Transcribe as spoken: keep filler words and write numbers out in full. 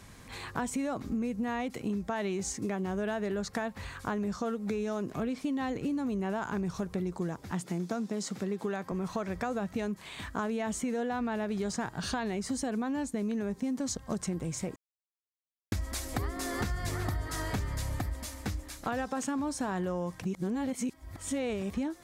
ha sido Midnight in Paris, ganadora del Oscar al mejor guión original y nominada a mejor película. Hasta entonces, su película con mejor recaudación había sido la maravillosa Hannah y sus hermanas de mil novecientos ochenta y seis. Ahora pasamos a lo que no ciencia.